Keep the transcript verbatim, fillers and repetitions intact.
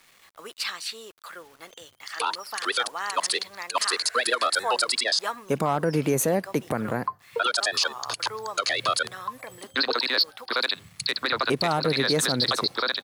วิชาชีพครูนั่นเองนะคะคุณผู้ฟังแต่ว่าทั้งนี้ทั้งนั้นค่ะย่อมஇப்போ auto TDS tick பண்றேன்ร่วมน้อมรำลึกถึงทุกஇப்போ auto TDS வந்துருச்சு